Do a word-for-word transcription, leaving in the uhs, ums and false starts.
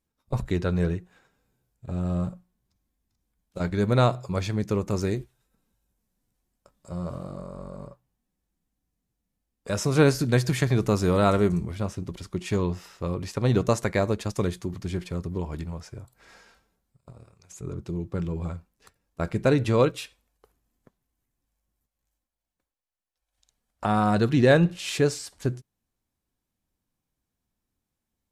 OK, Danieli. Uh, tak jdeme na, máže mi to dotazy. Uh, já samozřejmě nečtu, nečtu všechny dotazy, jo? Já nevím, možná jsem to přeskočil. Když tam není dotaz, tak já to často nečtu, protože včera to bylo hodinu asi. Jo? Dnes by to bylo úplně dlouhé. Tak je tady George. A dobrý den, čes před